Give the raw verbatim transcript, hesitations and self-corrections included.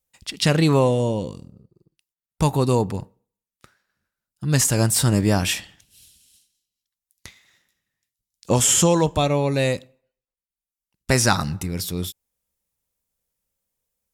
ci, ci arrivo poco dopo. A me sta canzone piace. Ho solo parole pesanti verso questo